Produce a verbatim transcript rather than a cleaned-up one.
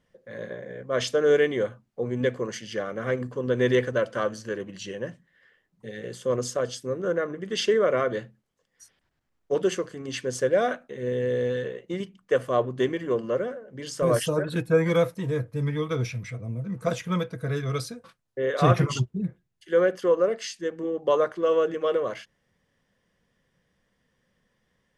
Ee, baştan öğreniyor. O gün ne konuşacağını, hangi konuda nereye kadar taviz verebileceğini. Ee, sonrası açısından da önemli. Bir de şey var abi. O da çok ilginç mesela. Ee, ilk defa bu demir yollara bir Evet, savaşta sadece telgraf değil, evet, demiryolu da döşemiş adamlar değil mi? Kaç kilometre kareydi orası? e, Şey abi işte kilometre. kilometre olarak işte bu Balaklava Limanı var.